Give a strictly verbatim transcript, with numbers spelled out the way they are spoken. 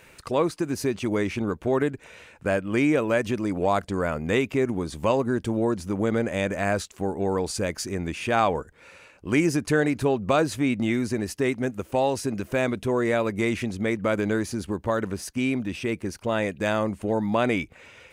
Close to the situation reported that Lee allegedly walked around naked, was vulgar towards the women, and asked for oral sex in the shower. Lee's attorney told BuzzFeed News in a statement the false and defamatory allegations made by the nurses were part of a scheme to shake his client down for money.